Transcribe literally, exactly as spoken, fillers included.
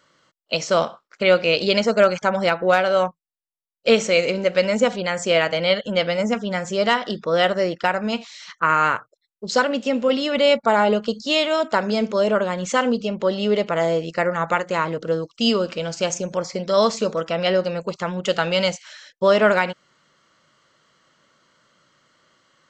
Eso creo que, y en eso creo que estamos de acuerdo. Ese, independencia financiera, tener independencia financiera y poder dedicarme a usar mi tiempo libre para lo que quiero, también poder organizar mi tiempo libre para dedicar una parte a lo productivo y que no sea cien por ciento ocio, porque a mí algo que me cuesta mucho también es poder organizar